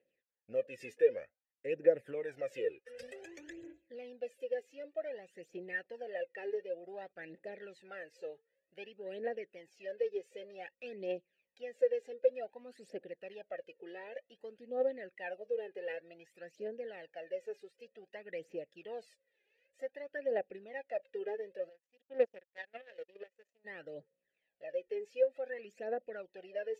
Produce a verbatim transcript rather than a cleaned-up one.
Notisistema. Edgar Flores Maciel. La investigación por el asesinato del alcalde de Uruapan, Carlos Manso, derivó en la detención de Yesenia N., quien se desempeñó como su secretaria particular y continuaba en el cargo durante la administración de la alcaldesa sustituta Grecia Quirós. Se trata de la primera captura dentro del círculo cercano al edil asesinado. La detención fue realizada por autoridades